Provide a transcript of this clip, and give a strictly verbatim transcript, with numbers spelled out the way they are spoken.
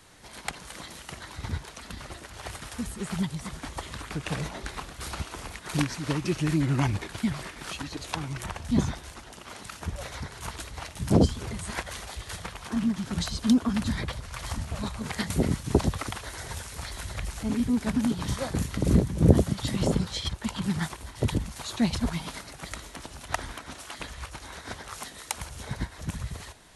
This is amazing. Okay. And so they're just letting her run. Yeah. She's just following her. Yeah. She is unbelievable. She's been on track the whole time. They're leaving Governor here. And they're tracing. She's picking them up straight away.